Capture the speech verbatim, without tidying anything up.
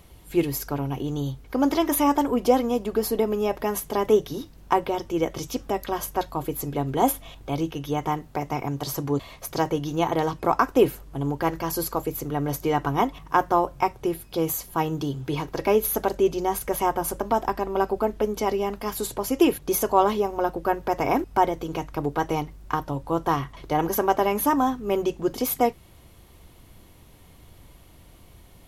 virus corona ini. Kementerian Kesehatan ujarnya juga sudah menyiapkan strategi agar tidak tercipta klaster covid sembilan belas dari kegiatan P T M tersebut. Strateginya adalah proaktif, menemukan kasus covid sembilan belas di lapangan atau active case finding. Pihak terkait seperti Dinas Kesehatan setempat akan melakukan pencarian kasus positif di sekolah yang melakukan P T M pada tingkat kabupaten atau kota. Dalam kesempatan yang sama, Mendikbudristek